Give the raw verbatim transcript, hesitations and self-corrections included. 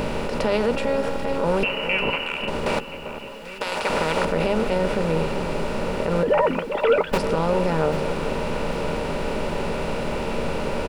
To tell you the truth, only for him and for me. And with just long down.